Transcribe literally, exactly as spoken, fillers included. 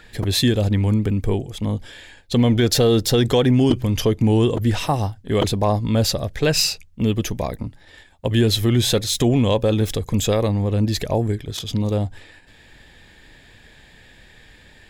kan vi sige, at der har de mundbind på og sådan noget. Så man bliver taget, taget godt imod på en tryg måde, og vi har jo altså bare masser af plads nede på Tobakken. Og vi har selvfølgelig sat stolene op alt efter koncerterne, hvordan de skal afvikles og sådan noget der.